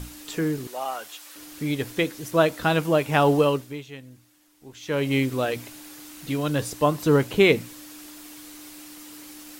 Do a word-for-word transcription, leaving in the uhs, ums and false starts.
too large for you to fix. It's like kind of like how World Vision will show you, like, do you want to sponsor a kid?